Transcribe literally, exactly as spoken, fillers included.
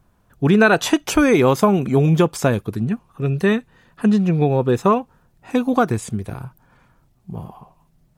우리나라 최초의 여성 용접사였거든요. 그런데 한진중공업에서 해고가 됐습니다. 뭐